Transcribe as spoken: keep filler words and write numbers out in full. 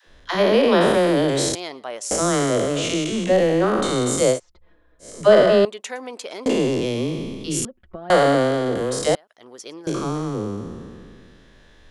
I made my friend understand by a sign that we should do better not to insist. But being determined to end the game, he slipped by on the doorstep and was in the common room.